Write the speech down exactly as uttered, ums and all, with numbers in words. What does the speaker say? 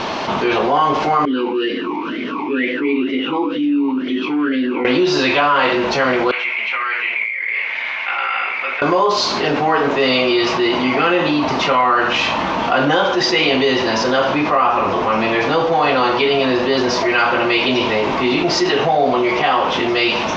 There's a long formula that I created to help you determine, or use as a guide in determining what you can charge in your area. Uh, but the most important thing is that you're going to need to charge enough to stay in business, enough to be profitable. I mean, there's no point on getting in this business if you're not going to make anything, because you can sit at home on your couch and make